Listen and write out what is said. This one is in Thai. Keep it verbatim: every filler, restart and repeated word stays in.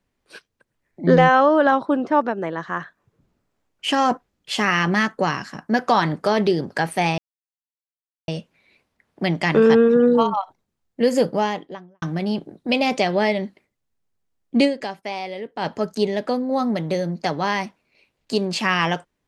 อืมแล้วแล้วคุณชอบแบบไหนล่ะคะชอบชามากกว่าค่ะเมื่อก่อนก็ดื่มกาแฟเหมือนกันอืค่ะก็มรู้สึกว่าหลังๆมานี้ไม่แน่ใจว่าดื้อกาแฟแล้วหรือเปล่าพอกินแล้วก็ง่วงเหมือนเดิมแต่ว่ากินชาแล้ว